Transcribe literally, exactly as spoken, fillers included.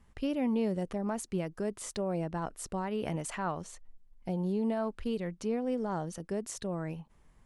Peter knew that there must be a good story about Spotty and his house, and you know Peter dearly loves a good story.